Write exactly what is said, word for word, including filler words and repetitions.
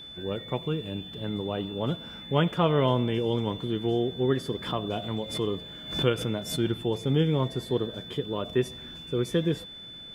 work properly and, and the way you want it. We won't cover on the all-in-one because we've all already sort of covered that and what sort of person that's suited for. So moving on to sort of a kit like this. So we said this